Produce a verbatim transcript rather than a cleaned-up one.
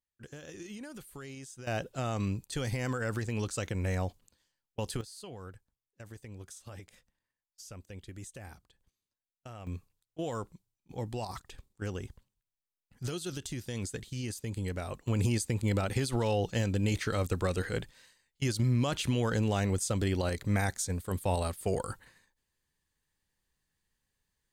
Uh, you know the phrase that um, to a hammer, everything looks like a nail? Well, to a sword, everything looks like something to be stabbed um, or or blocked, really. Those are the two things that he is thinking about when he is thinking about his role and the nature of the Brotherhood. He is much more in line with somebody like Maxson from Fallout four.